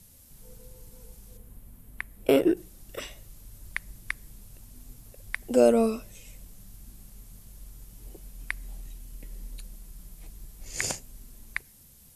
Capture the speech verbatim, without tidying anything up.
in garage.